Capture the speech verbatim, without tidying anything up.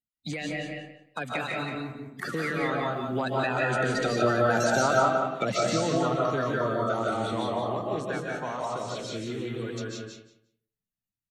Yet, I've gotten clear on what matters based on where I messed up, but I still am not clear on where my values are. What was that process for you?